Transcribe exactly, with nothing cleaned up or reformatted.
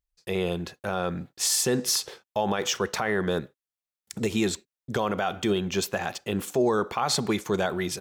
And um, since All Might's retirement, that he has gone about doing just that. And for possibly for that reason,